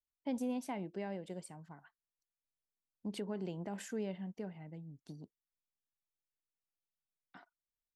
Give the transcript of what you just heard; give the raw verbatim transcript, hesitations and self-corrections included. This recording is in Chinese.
但今天下雨不要有这个想法了，你只会淋到树叶上掉下来的雨滴。